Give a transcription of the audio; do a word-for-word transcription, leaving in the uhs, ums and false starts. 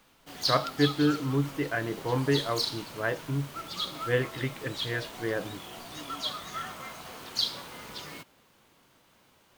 Stadtviertel musste eine Bombe aus dem Zweiten Weltkrieg entschärft werden.